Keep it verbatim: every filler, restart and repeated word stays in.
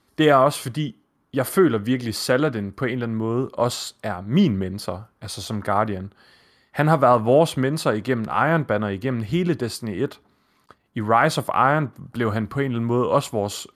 det er også fordi, jeg føler virkelig, Saladin på en eller anden måde også er min mentor, altså som Guardian. Han har været vores mentor igennem Iron Banner, igennem hele Destiny et. I Rise of Iron blev han på en eller anden måde også vores